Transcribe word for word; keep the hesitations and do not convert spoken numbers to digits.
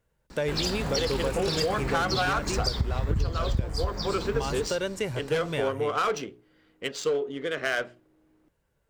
more carbon dioxide, which allows for more photosynthesis and therefore more algae. And so you're going to have